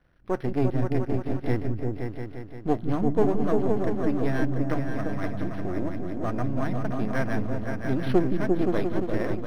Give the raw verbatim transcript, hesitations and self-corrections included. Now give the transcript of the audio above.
có thể gây ra các vụ trên. Một nhóm cố vấn lâu của các chuyên gia trong và ngoài chính phủ vào năm ngoái phát hiện ra rằng những xung như vậy có thể